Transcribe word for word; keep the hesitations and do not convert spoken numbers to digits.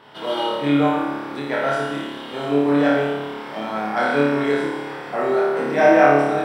ফিল্ডৰ যি কেপাচিটি এই অনুসৰি আমি আয়োজন কৰি আছোঁ আৰু এতিয়া আমি আনুষ্ঠানিক